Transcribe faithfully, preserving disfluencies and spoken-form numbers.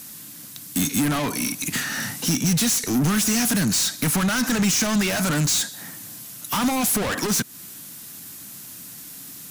You know, you, you just, where's the evidence? If we're not going to be shown the evidence, I'm all for it. Listen.